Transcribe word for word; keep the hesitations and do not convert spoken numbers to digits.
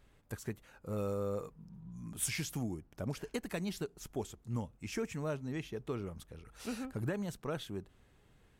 так сказать, э, существует. Потому что это, конечно, способ. Но еще очень важная вещь, я тоже вам скажу. Угу. Когда меня спрашивают,